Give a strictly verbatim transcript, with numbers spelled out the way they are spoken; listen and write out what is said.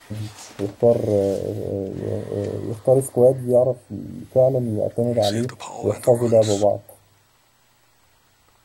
يختار يختار سكواد يعرف فعلا يعتمد عليه ويحفظوا لعب بعض.